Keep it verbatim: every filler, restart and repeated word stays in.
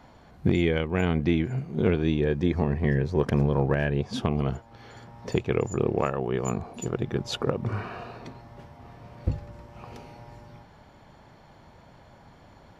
The uh, round D, or the uh, D-horn here is looking a little ratty, so I'm going to take it over to the wire wheel and give it a good scrub.